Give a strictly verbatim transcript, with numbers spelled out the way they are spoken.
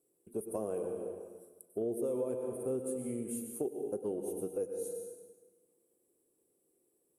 The file, although I prefer to use foot pedals for this.